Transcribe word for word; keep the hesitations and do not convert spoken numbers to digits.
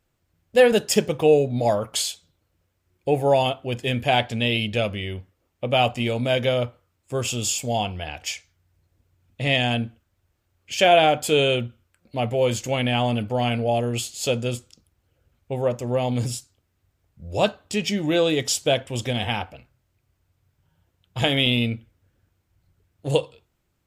they're the typical marks over on with Impact and A E W about the Omega versus Swan match. And shout out to my boys Dwayne Allen and Brian Waters, said this over at The Realm, is, what did you really expect was going to happen? I mean, well,